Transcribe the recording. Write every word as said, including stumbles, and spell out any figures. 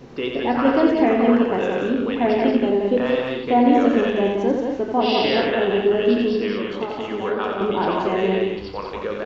The applicant's parenting capacity, parenting benefits, family circumstances, support network, and ability to teach child are examined.